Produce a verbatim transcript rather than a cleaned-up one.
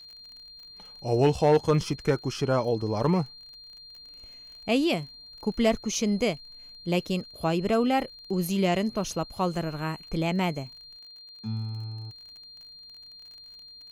Авыл халкын читкә күчерә алдылармы? Әйе, күпләр күченде, ләкин кайберәүләр үз өйләрен ташлап калдырырга теләмәде.